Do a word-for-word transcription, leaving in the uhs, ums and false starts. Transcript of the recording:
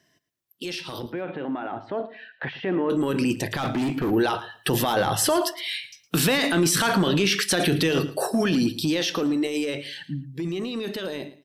יש הרבה יותר מה לעשות, קשה מאוד מאוד להיתקע בלי פעולה טובה לעשות, והמשחק מרגיש קצת יותר קולי, כי יש כל מיני בניינים יותר,